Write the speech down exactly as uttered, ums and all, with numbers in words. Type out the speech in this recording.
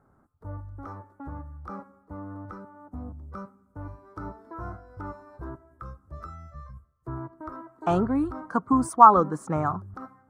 Angry, Kapu swallowed the snail.